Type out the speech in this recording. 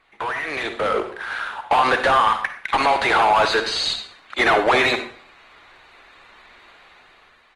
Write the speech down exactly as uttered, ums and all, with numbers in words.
brand new boat on the dock, a multi-hull as it's, you know, waiting